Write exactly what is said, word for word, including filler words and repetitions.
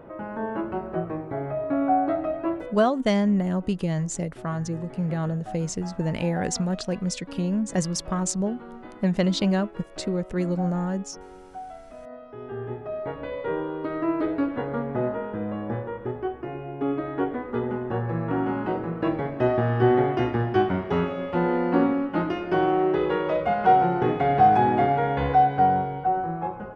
"Well then, now begin," said Phronsie, looking down in the faces with an air as much like Mister King's as was possible, and finishing up with two or three little nods.